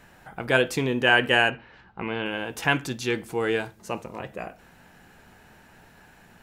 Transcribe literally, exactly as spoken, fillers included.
I've got it tuned in DADGAD. I'm gonna attempt a jig for you, something like that.